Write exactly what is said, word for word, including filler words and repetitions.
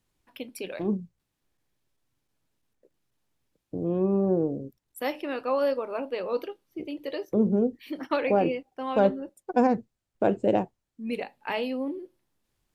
concealer. Mm. Mm. ¿Sabes que me acabo de acordar de otro, si te interesa? Ujú. Ahora que ¿Cuál? estamos ¿Cuál? hablando de esto. Ajá. ¿Cuál será? Mira, hay un